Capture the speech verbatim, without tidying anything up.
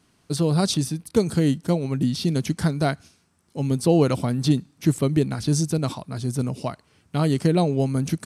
的时候，它其实更可以跟我们理性的去看待我们周围的环境，去分辨哪些是真的好，哪些真的坏，然后也可以让我们去